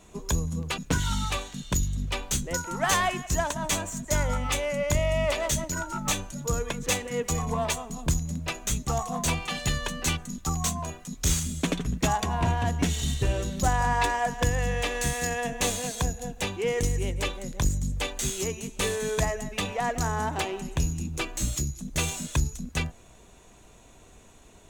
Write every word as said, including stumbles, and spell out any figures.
Let the righteous stand for each and every one, because God is the Father, yes, yes, Creator and the Almighty.